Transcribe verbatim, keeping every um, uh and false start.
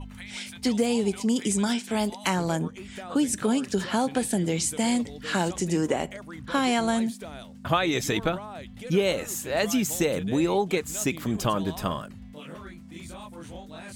Today with me is my friend Alan, who is going to help us understand how to do that. Hi, Alan. Hi, Josipa. Yes, as you said, we all get sick from time to time.